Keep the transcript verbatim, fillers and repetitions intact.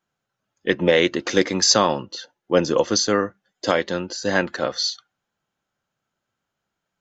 It made a clicking sound when the officer tightened the handcuffs.